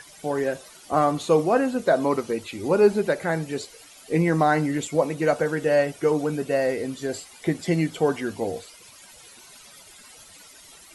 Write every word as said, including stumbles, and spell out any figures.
for you. Um, so what is it that motivates you? What is it that kind of just in your mind, you're just wanting to get up every day, go win the day, and just continue towards your goals?